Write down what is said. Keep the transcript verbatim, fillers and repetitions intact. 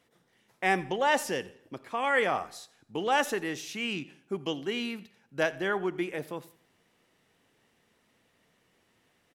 And blessed, Makarios, blessed is she who believed that there would be a fulfillment